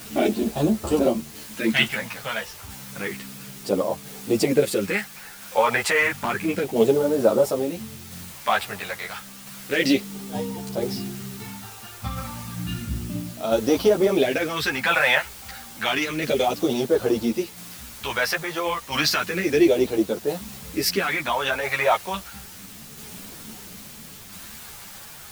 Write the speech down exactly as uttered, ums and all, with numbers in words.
हाँ जी, है ना? Thank you, thank you. Right, चलो नीचे की तरफ चलते हैं और नीचे पार्किंग तक पहुंचने में हमें ज्यादा समय नहीं, पाँच मिनट ही लगेगा। राइट जी, थैंक्स। देखिए अभी हम लैडा गांव से निकल रहे हैं। गाड़ी हमने कल रात को यहीं पे खड़ी की थी। तो वैसे भी जो टूरिस्ट आते हैं ना इधर ही गाड़ी खड़ी करते हैं। इसके आगे गांव जाने के लिए आपको